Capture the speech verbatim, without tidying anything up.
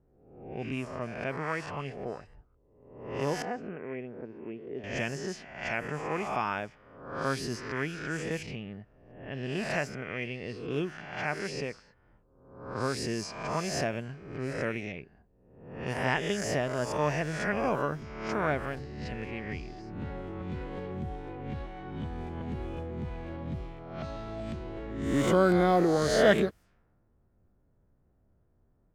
will be from February twenty-fourth. The Old Testament reading for this week is Genesis chapter forty-five, verses three through fifteen, and the New Testament reading is Luke chapter six, verses twenty-seven through thirty-eight. With that being said, let's go ahead and turn it over to Reverend Timothy Reeves. We turn now to our second